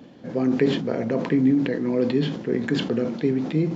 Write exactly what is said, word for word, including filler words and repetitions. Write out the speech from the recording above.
advantage by adopting new technologies to increase productivity